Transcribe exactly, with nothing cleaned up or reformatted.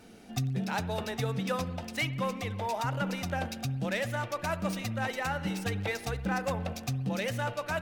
Me taco medio millón, cinco mil mojarras fritas. Por esa poca cosita ya dicen que soy tragón. Por esa poca